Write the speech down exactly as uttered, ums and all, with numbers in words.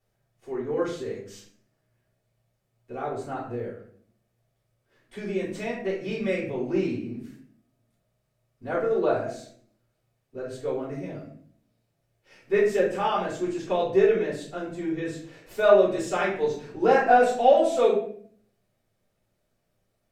for your sakes, that I was not there. To the intent that ye may believe, nevertheless, let us go unto him. Then said Thomas, which is called Didymus, unto his fellow disciples, let us also